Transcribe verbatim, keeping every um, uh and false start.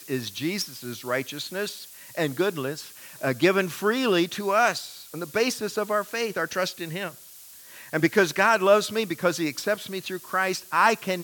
is Jesus' righteousness and goodness uh, given freely to us on the basis of our faith, our trust in him. And because God loves me, because he accepts me through Christ, I can